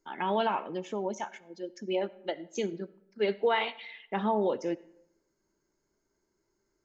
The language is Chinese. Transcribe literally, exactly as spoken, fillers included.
啊。然后我姥姥就说我小时候就特别文静，就特别乖，然后我就